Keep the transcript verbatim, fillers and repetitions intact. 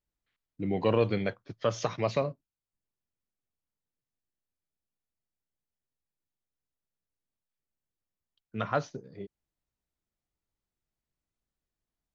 لمجرد انك تتفسح مثلا؟ انا حاسس